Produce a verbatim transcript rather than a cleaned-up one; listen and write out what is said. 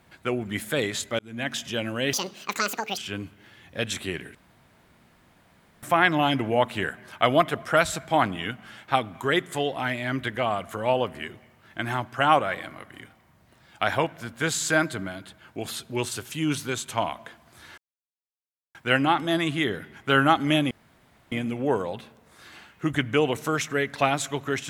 that will be faced by the next generation of classical Christian educators. Fine line to walk here. I want to press upon you how grateful I am to God for all of you and how proud I am of you. I hope that this sentiment will, will suffuse this talk. There are not many here, there are not many in the world who could build a first-rate classical Christian